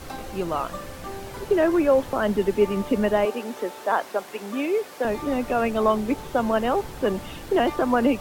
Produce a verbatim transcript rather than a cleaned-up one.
your life. You know, we all find it a bit intimidating to start something new. So, you know, going along with someone else and, you know, someone who